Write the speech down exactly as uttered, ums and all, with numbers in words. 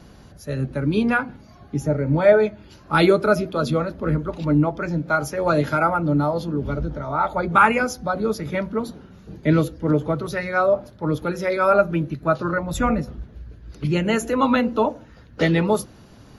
se determina y se remueve. Hay otras situaciones, por ejemplo, como el no presentarse o a dejar abandonado su lugar de trabajo. Hay varias, varios ejemplos en los, por, los cuatro se ha llegado, por los cuales se ha llegado a las veinticuatro remociones. Y en este momento tenemos